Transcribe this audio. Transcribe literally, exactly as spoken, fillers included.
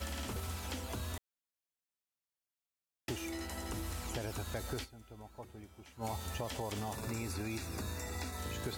Szeretettel köszöntöm a Katolikus Ma csatorna nézőit, és köszönöm